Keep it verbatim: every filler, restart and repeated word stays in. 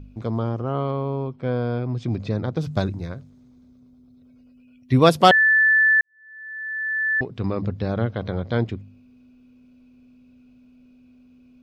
kemarau ke musim hujan atau sebaliknya. Diwaspadai demam berdarah kadang-kadang juga